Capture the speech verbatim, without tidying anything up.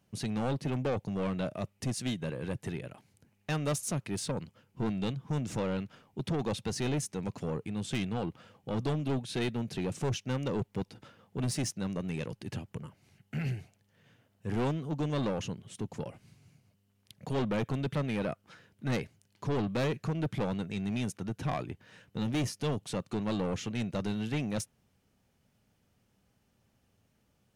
signal till de bakomvarande att tills vidare retirera. Endast Zachrisson, hunden, hundföraren och tågavspecialisten var kvar inom synhåll och av dem drog sig de tre förstnämnda uppåt och den sistnämnda neråt i trapporna. Rönn och Gunvald Larsson stod kvar. Kolberg kunde planera... Nej, Kolberg kunde planen in i minsta detalj, men han visste också att Gunvald Larsson inte hade den ringaste